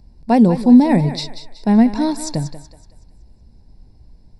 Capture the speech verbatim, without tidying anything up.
by lawful marriage, by my pastor.